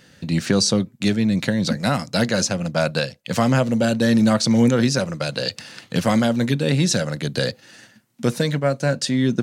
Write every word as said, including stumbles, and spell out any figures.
Do you feel so giving and caring? He's like, no, that guy's having a bad day. If I'm having a bad day and he knocks on my window, he's having a bad day. If I'm having a good day, he's having a good day. But think about that to you, the